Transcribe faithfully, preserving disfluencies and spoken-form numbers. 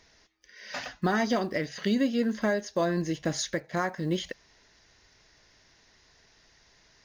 Maja und Elfriede jedenfalls wollen sich das Spektakel nicht